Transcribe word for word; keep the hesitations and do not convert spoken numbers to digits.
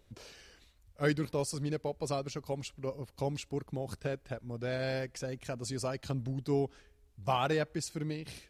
Auch durch das, dass mein Papa selber schon Kampfsport, Kampfsport gemacht hat, hat man dann gesagt, dass ich sagen kann, Budo wäre etwas für mich.